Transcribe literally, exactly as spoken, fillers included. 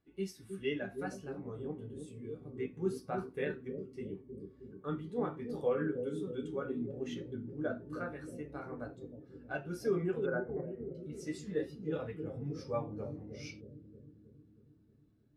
Essoufflé, la face larmoyante de sueur, dépose par terre des bouteillons. Un bidon à pétrole, deux seaux de toile et une brochette de boules traversées par un bâton. Adossés au mur de la conduite, ils s'essuient la figure avec leurs mouchoirs ou leurs manches.